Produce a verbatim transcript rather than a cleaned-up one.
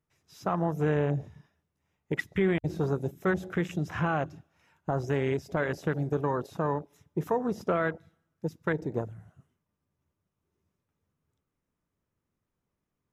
some of the experiences that the first Christians had as they started serving the Lord. So before we start, let's pray together.